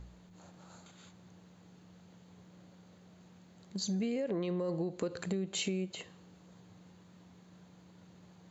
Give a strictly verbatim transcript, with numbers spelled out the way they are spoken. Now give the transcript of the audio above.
сбер не могу подключить